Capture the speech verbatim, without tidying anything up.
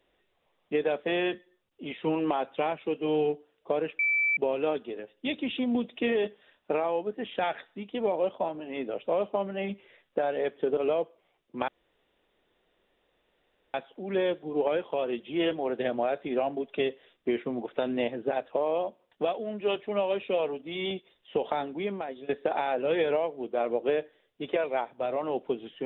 یه دفعه ایشون مطرح شد و کارش بالا گرفت. یکیش این بود که روابط شخصی که با آقای خامنه‌ای داشت. آقای خامنه‌ای در ابتدا مسئول گروه‌های خارجی مورد حمایت ایران بود که بهشون میگفتن نهضت‌ها و اونجا چون آقای شارودی سخنگوی مجلس اعلی عراق بود، در واقع یکی از رهبران اپوزیسیون